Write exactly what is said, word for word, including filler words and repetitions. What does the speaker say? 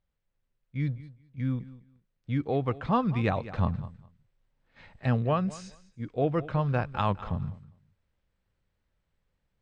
You, you, you overcome the outcome. And once you overcome that outcome,